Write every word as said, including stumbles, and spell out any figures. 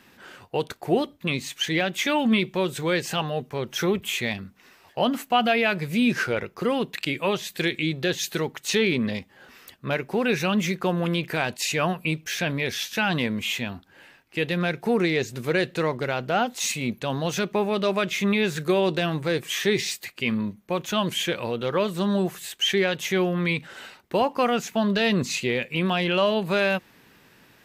Od kłótni z przyjaciółmi po złe samopoczucie. On wpada jak wicher, krótki, ostry i destrukcyjny. Merkury rządzi komunikacją i przemieszczaniem się. Kiedy Merkury jest w retrogradacji, to może powodować niezgodę we wszystkim, począwszy od rozmów z przyjaciółmi, po korespondencje e-mailowe,